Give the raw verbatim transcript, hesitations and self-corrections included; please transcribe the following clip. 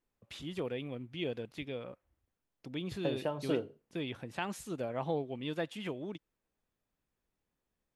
啤酒的英文 beer 的这个读音是很相似，对，很相似的。然后我们又在居酒屋里，